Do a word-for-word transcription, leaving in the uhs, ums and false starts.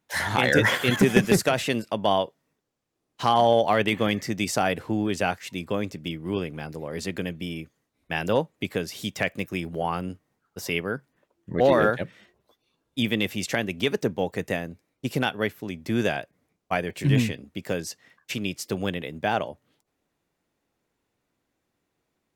into, into the discussions about how are they going to decide who is actually going to be ruling Mandalore. Is it going to be Mando because he technically won the saber? Which or yep. even if he's trying to give it to Bo-Katan, he cannot rightfully do that by their tradition mm-hmm. because she needs to win it in battle.